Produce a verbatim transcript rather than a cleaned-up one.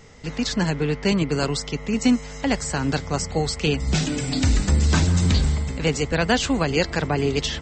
Палітычнага бюлетэня «Беларускі тыдзень» Александр Класкоўскі. Вядзе перадачу Валер Карбалевіч.